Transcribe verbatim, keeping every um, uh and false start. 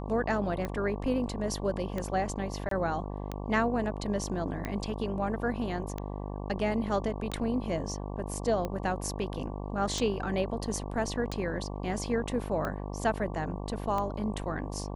Lord Elmwood, after repeating to Miss Woodley his last night's farewell, now went up to Miss Milner, and taking one of her hands, again held it between his, but still without speaking, while she, unable to suppress her tears, as heretofore, suffered them to fall in torrents.